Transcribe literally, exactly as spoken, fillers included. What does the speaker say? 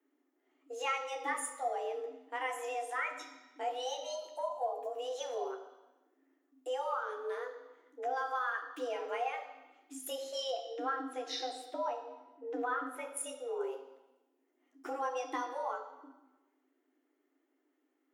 Я недостоин развязать ремень у обуви его. Иоанна, глава первая, стихи двадцать шестой — двадцать седьмой. Кроме того,